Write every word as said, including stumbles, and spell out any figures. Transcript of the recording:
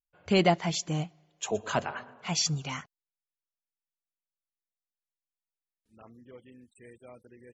대답하시되 족하다 하시니라. 남겨진 제자들에게